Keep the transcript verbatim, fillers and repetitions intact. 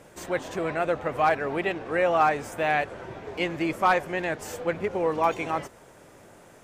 Switched to another provider. We didn't realize that in the five minutes when people were logging on